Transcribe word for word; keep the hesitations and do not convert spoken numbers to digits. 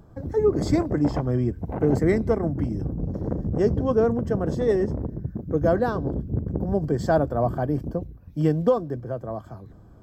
Algo que siempre le hizo a Mevir, pero que se había interrumpido. Y ahí tuvo que ver mucho Mercedes, porque hablábamos cómo empezar a trabajar esto y en dónde empezar a trabajarlo.